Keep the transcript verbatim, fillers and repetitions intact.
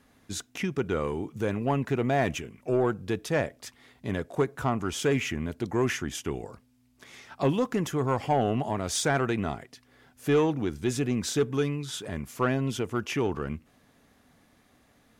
Cupido than one could imagine or detect in a quick conversation at the grocery store. A look into her home on a Saturday night, filled with visiting siblings and friends of her children,